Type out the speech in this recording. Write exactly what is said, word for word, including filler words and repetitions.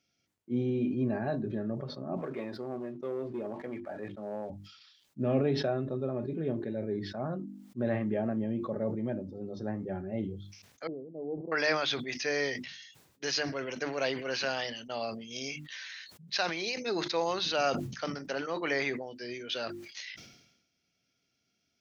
Y, y nada, al final no pasó nada porque en esos momentos, digamos que mis padres no, no revisaban tanto la matrícula y aunque la revisaban, me las enviaban a mí a mi correo primero, entonces no se las enviaban a ellos. Okay, no hubo problema, supiste desenvolverte por ahí por esa vaina. No, a mí, o sea, a mí me gustó, o sea, cuando entré al nuevo colegio, como te digo, o sea,